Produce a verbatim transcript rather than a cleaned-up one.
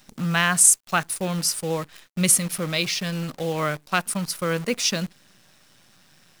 mass platforms for misinformation or platforms for addiction,